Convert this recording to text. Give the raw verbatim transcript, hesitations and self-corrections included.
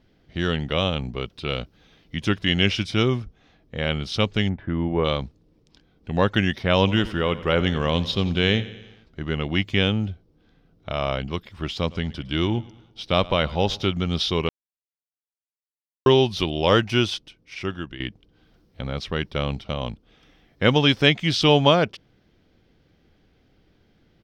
here and gone. But uh, you took the initiative, and it's something to uh, to mark on your calendar if you're out driving around someday, maybe on a weekend, uh, and looking for something to do. Stop by Halstead, Minnesota. World's largest sugar beet, and that's right downtown. Emily, thank you so much.